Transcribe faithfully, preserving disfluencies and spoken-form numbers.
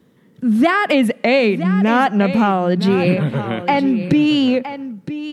That is A, that not is an a, apology. Not an apology. And B, and B.